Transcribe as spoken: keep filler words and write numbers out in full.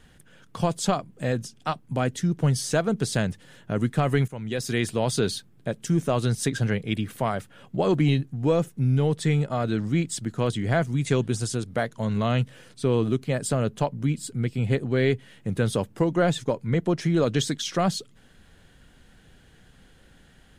Caught Up adds up by two point seven percent, uh, recovering from yesterday's losses at two thousand six hundred eighty-five. What will be worth noting are the REITs, because you have retail businesses back online. So looking at some of the top REITs making headway in terms of progress, you've got Mapletree Logistics Trust